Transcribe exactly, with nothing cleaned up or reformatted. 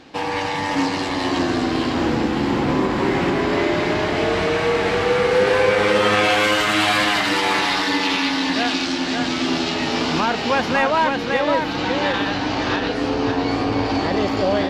Marquez lewat, lewat. Haris, oh ya.